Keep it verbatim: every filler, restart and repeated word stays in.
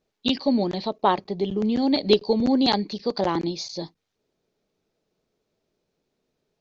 Il comune fa parte dell'Unione dei comuni Antico Clanis.